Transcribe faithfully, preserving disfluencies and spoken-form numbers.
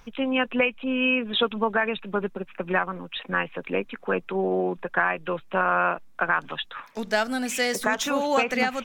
Ни атлети, защото България ще бъде представлявана от шестнайсет атлети, което така е доста радващо. Отдавна не се е случвало, а трябва